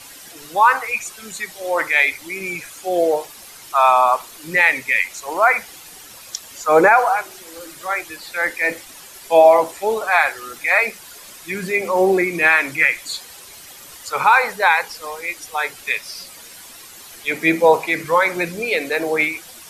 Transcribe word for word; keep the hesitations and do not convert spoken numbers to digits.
one exclusive OR gate, we need four uh, NAND gates, alright? So now I'm drawing this circuit for full adder, okay? Using only NAND gates. So how is that? So it's like this. You people keep drawing with me, and then we